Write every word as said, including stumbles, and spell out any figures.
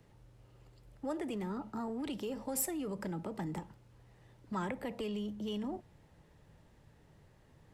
ಒಂದು ದಿನ ಆ ಊರಿಗೆ ಹೊಸ ಯುವಕನೊಬ್ಬ ಬಂದ. ಮಾರುಕಟ್ಟೆಯಲ್ಲಿ ಏನೋ